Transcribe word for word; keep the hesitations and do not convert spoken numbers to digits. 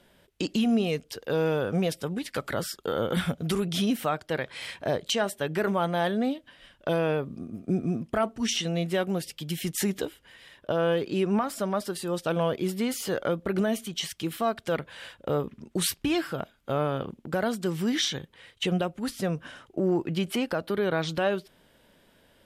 и имеют э, место быть как раз э, другие факторы, э, часто гормональные, э, пропущенные диагностики дефицитов, и масса-масса всего остального. И здесь прогностический фактор успеха гораздо выше, чем, допустим, у детей, которые рождают